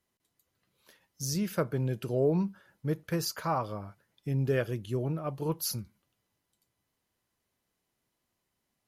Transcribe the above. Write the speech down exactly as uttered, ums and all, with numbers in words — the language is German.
Sie verbindet Rom mit Pescara in der Region Abruzzen.